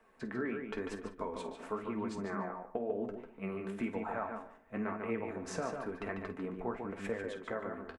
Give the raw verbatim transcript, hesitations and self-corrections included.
agreed to his proposal, for he was now old and in feeble health, and not able himself to attend to the important affairs of government.